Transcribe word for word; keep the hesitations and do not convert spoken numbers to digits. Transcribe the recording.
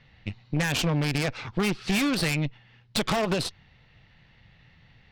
national media refusing to call this